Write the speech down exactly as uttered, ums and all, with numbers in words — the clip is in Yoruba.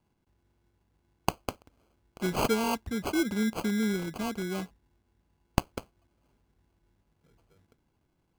ìṣe ápù tí ìdí ń tinú rẹ̀ jáde wá.